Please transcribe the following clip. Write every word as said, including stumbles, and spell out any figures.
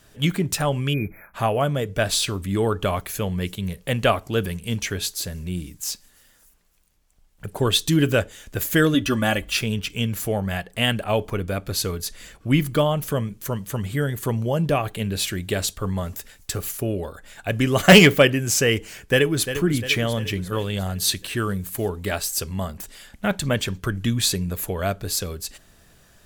You can tell me how I might best serve your doc filmmaking and doc living interests and needs. Of course, due to the, the fairly dramatic change in format and output of episodes, we've gone from, from, from hearing from one doc industry guest per month to four. I'd be lying if I didn't say that it was that pretty it was, challenging was, early on securing four guests a month, not to mention producing the four episodes.